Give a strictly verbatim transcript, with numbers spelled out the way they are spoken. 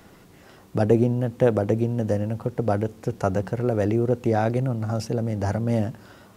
බඩගින්නට බඩගින්න දැනෙනකොට බඩට තද කරලා වැලියුර තියාගෙන උන්වහන්සේලා මේ ධර්මය